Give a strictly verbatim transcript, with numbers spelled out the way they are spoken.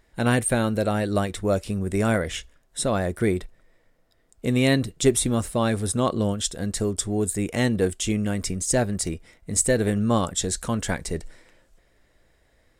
and I had found that I liked working with the Irish, so I agreed. In the end, Gypsy Moth five was not launched until towards the end of June nineteen seventy, instead of in March as contracted.